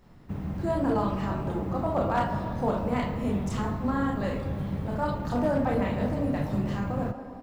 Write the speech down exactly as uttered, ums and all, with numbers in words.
เพื่อนมาลองทำดูก็ปรากฏว่าผลเนี่ยเห็นชัดมากเลยแล้วก็เขาเดินไปไหนก็จะมีแต่คนทักก็แบบ